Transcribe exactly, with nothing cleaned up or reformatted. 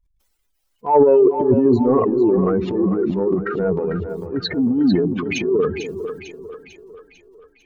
Although it is not really my favorite mode of traveling, it's convenient for sure.